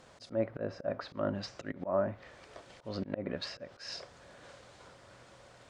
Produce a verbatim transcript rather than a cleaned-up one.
Let's make this x minus three y equals negative six.